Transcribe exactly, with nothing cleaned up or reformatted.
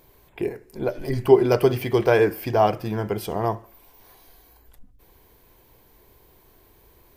che la, il tuo- la tua difficoltà è fidarti di una persona, no?